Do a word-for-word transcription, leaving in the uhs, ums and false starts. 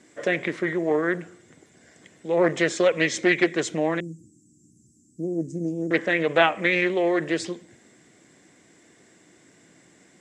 Thank you for your word. Lord, just let me speak it this morning. Lord, you know everything about me. Lord, just